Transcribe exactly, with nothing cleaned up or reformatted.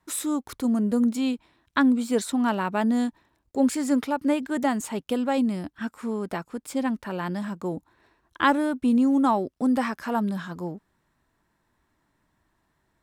उसु खुथु मोनदों दि आं बिजिरसङालाबानो गंसे जोंख्लाबनाय गोदान साइकेल बायनो हाखु दाखु थिरांथा लानो हागौ आरो बेनि उनाव उनदाहा खालामनो हागौ।